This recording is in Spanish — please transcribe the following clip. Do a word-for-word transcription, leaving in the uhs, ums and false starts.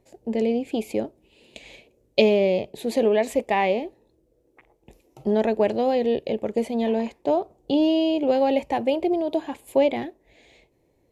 del edificio, eh, su celular se cae, no recuerdo el, el por qué señaló esto, y luego él está veinte minutos afuera